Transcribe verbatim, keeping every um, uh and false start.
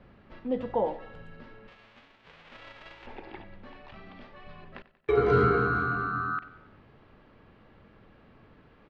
근데 두꺼워.